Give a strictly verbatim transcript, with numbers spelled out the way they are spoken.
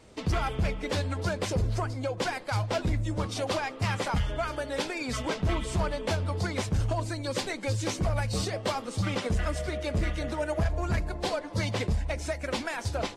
Drive faking in the rental, frontin' your back out. I'll leave you with your whack ass out. Rhyming in leaves with boots on and dungarees. Holes in your sneakers, you smell like shit while the speakers. I'm speaking, peeking, doing a webble like a Puerto Rican. Executive master,